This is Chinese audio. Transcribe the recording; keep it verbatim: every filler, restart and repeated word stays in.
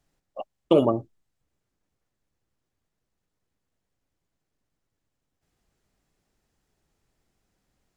动吗？